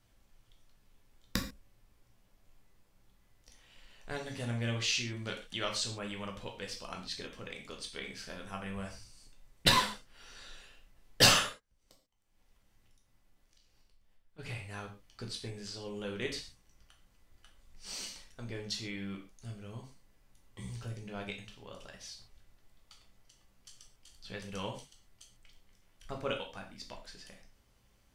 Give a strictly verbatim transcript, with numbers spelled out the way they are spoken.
And again, I'm going to assume that you have somewhere you want to put this, but I'm just going to put it in Goodsprings because I don't have anywhere. Okay, now Goodsprings is all loaded. I'm going to Amador, click and drag it into the world list. So here's the door. I'll put it up by these boxes here.